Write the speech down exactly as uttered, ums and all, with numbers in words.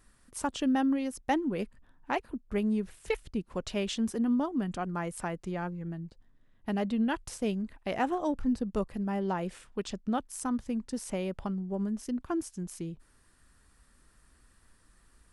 such a memory as Benwick, I could bring you fifty quotations in a moment on my side the argument, and I do not think I ever opened a book in my life which had not something to say upon woman's inconstancy.